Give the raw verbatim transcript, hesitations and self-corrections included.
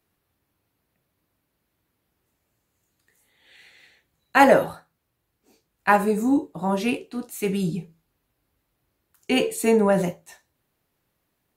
Alors, avez-vous rangé toutes ces billes et ces noisettes?